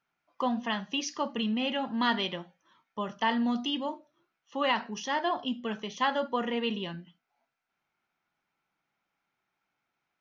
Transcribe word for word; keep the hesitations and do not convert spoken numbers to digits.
con Francisco I Madero, por tal motivo, fue acusado y procesado por rebelión.